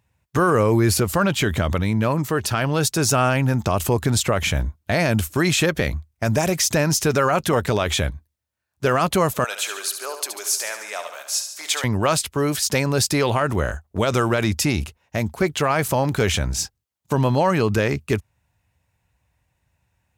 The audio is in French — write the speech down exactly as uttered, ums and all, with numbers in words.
Burrow is a furniture company known for timeless design and thoughtful construction, and free shipping, and that extends to their outdoor collection. Their outdoor furniture is built to withstand the elements, featuring rust-proof stainless steel hardware, weather-ready teak, and quick-dry foam cushions. For Memorial Day, get